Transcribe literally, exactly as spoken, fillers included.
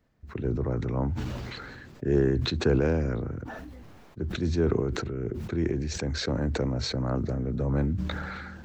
pour les droits de l'homme et tutélaire de plusieurs autres prix et distinctions internationales dans le domaine